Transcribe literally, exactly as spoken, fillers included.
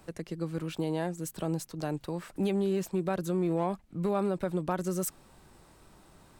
takiego wyróżnienia ze strony studentów. Niemniej jest mi bardzo miło. Byłam na pewno bardzo zaskoczona